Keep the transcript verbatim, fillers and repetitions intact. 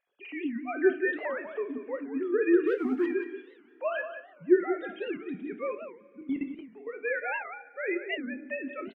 You understand why it's so important to ready to renovate it, but you're not the safety people. You need people are there now, right? And, and some